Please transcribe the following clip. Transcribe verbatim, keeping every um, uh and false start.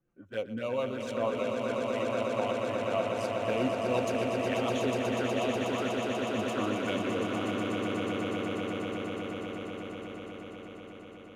that no other startup that we have talked about is they've built it into the options of your life and turned it into a